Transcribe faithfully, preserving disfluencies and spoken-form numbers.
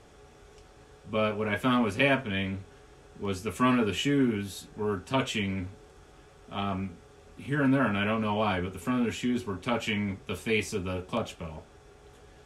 But what I found was happening was the front of the shoes were touching um, here and there, and I don't know why, but the front of the shoes were touching the face of the clutch pedal.